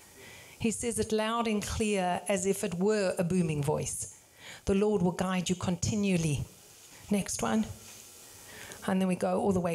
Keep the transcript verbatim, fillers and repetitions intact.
He says it loud and clear as if it were a booming voice. The Lord will guide you continually. Next one. And then we go all the way